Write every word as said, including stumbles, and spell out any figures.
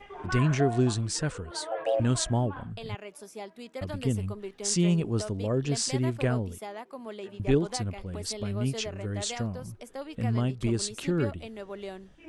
The danger of losing Sepphoris, no small one. At the beginning, seeing it was the largest city of Galilee, built in a place by nature very strong, and might be a security.